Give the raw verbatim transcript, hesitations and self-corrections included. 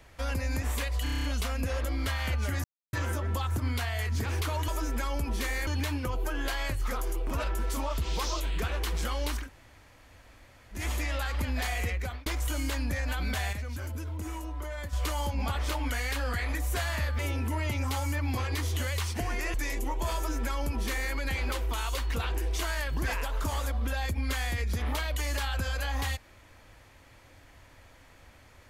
And this extras under the mattress is a box of magic. Cold lovers don't jam in North Alaska. Pull up to a rubber, got a Jones. This feel like an addict. I mix them and then I match them. This blueberry strong, macho man, Randy Savage. Green, homie, money stretch. This thick revolvers don't jam and ain't no five o'clock traffic. I call it black magic. Rabbit out of the hat.